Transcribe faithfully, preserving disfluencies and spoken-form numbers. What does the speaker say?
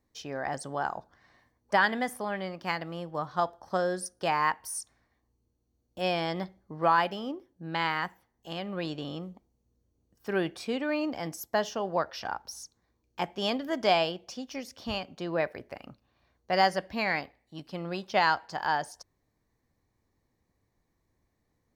year as well. Dynamis Learning Academy will help close gaps in writing, math, and reading through tutoring and special workshops. At the end of the day, teachers can't do everything, but as a parent, you can reach out to us